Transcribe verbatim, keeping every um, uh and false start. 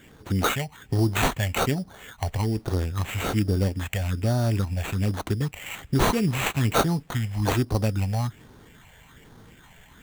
position, vos distinctions, entre autres officier de l'Ordre du Canada, l'Ordre national du Québec, mais s'il y a une distinction qui vous est probablement